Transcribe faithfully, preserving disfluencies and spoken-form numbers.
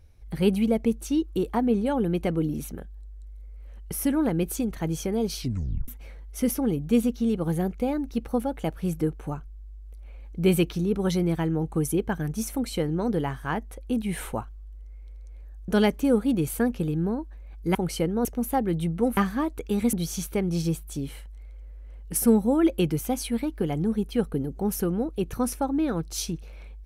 réduit l'appétit et améliore le métabolisme. Selon la médecine traditionnelle chinoise, ce sont les déséquilibres internes qui provoquent la prise de poids. Déséquilibres généralement causés par un dysfonctionnement de la rate et du foie. Dans la théorie des cinq éléments, le fonctionnement responsable du bon la rate est responsable du système digestif. Son rôle est de s'assurer que la nourriture que nous consommons est transformée en qi,